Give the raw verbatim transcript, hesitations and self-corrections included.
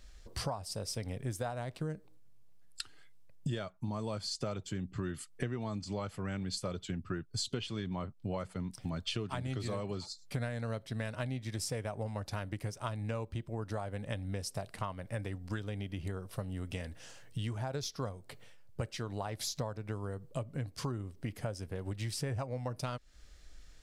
processing it. Is that accurate? Yeah, my life started to improve. Everyone's life around me started to improve, especially my wife and my children. I need because you to, I was. Can I interrupt you, man? I need you to say that one more time, because I know people were driving and missed that comment, and they really need to hear it from you again. You had a stroke, but your life started to re- uh, improve because of it. Would you say that one more time?